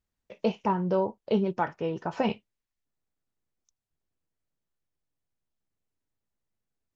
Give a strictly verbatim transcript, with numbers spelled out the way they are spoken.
estando en el Parque del Café.